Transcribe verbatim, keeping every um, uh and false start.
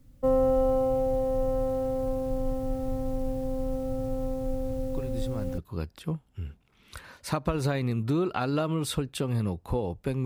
끊어드시면 안 될 것 같죠? 음. 사팔사이 님, 늘 알람을 설정해놓고 백